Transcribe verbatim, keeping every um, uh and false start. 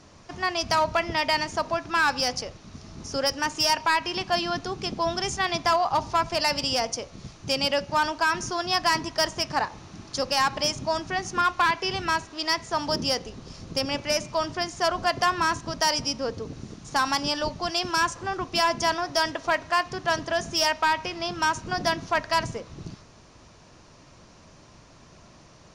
ભાજપના નેતાઓ પણ નડ્ડાના સપોર્ટમાં આવ્યા છે। સુરતમાં સી આર પાટીલે કહ્યું હતું કે કોંગ્રેસના નેતાઓ અફવા ફેલાવી રહ્યા છે, તેને રોકવાનું કામ સોનિયા ગાંધી કરશે ખરા। જોકે આ પ્રેસ કોન્ફરન્સમાં પાટીલે માસ્ક વિના જ સંબોધી હતી। તેમણે પ્રેસ કોન્ફરન્સ શરૂ કરતા માસ્ક ઉતારી દીધું હતું। સામાન્ય લોકોને માસ્કનો રૂપિયા હજારનો દંડ ફટકારતું તંત્ર સી આર પાટીલને માસ્કનો દંડ ફટકારશે।